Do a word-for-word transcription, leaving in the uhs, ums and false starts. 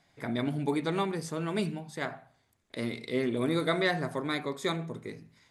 Cambiamos un poquito el nombre, son lo mismo, o sea, eh, eh, lo único que cambia es la forma de cocción, porque